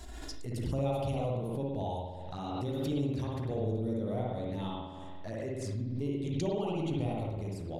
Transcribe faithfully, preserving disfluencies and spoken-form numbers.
it's playoff caliber football. Uh, they're feeling comfortable with where they're at right now. Uh, it's it, you don't want to get your back up against the wall.